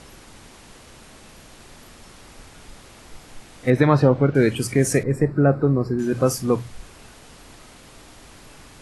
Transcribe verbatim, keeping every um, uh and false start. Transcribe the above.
Es demasiado fuerte, de hecho es que ese, ese plato, no sé si sepas lo...